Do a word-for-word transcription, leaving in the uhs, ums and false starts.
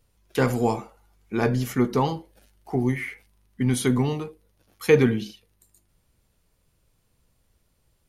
Cavrois, l'habit flottant, courut, une seconde, près de lui.